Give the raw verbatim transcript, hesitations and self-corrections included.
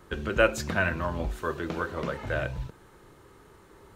But that's kind of normal for a big workout like that.